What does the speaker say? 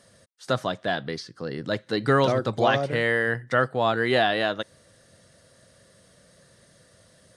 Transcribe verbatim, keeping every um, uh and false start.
stuff like that. Basically, like the girls Dark with the black Water. hair, Dark Water. Yeah, yeah. Like